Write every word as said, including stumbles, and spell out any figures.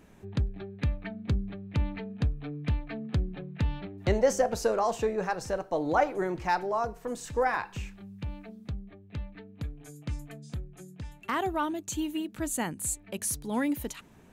In this episode, I'll show you how to set up a Lightroom catalog from scratch. Adorama T V presents Exploring Photography.